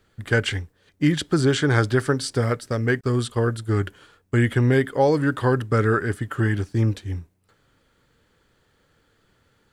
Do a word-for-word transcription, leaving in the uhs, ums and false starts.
Catching. Each position has different stats that make those cards good, but you can make all of your cards better if you create a theme team.